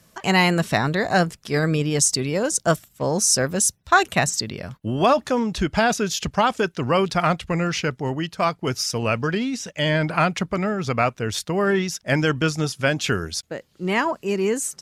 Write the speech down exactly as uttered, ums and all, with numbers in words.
And I am the founder of Gear Media Studios, a full-service podcast studio. Welcome to Passage to Profit, the road to entrepreneurship, where we talk with celebrities and entrepreneurs about their stories and their business ventures. But now it is